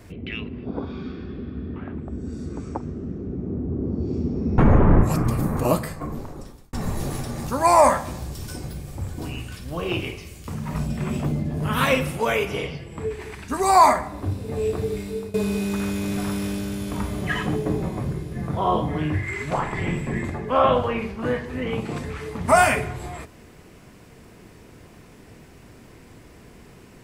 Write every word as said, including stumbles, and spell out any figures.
Me too. What the fuck? Gerard! We've waited. I've waited. Gerard! Always watching. Always listening. Hey!